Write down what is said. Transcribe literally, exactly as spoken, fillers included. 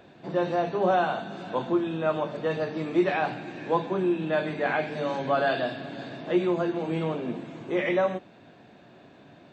محدثاتها وكل محدثة بدعة وكل بدعة ضلالة. أيها المؤمنون اعلموا